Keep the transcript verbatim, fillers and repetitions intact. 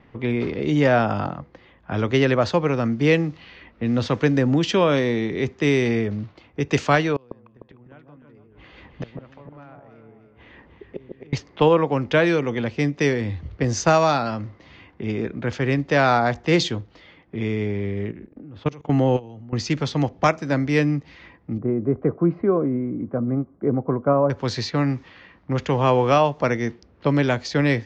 Porque ella, a lo que a ella le pasó, pero también eh, nos sorprende mucho eh, este, este fallo del tribunal donde de alguna forma eh, es todo lo contrario de lo que la gente pensaba eh, referente a este hecho. Eh, nosotros como municipio somos parte también de, de este juicio y, y también hemos colocado a disposición nuestros abogados para que tomen las acciones